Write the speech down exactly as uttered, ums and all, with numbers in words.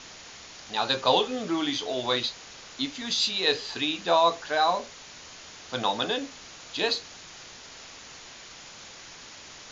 Now the golden rule is always, if you see a three dark cloud phenomenon, just